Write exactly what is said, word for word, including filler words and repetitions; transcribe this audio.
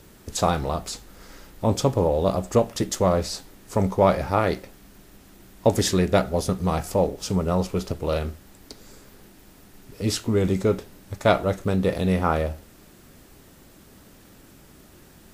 the time lapse. On top of all that, I've dropped it twice from quite a height. Obviously that wasn't my fault, someone else was to blame. It's really good. I can't recommend it any higher.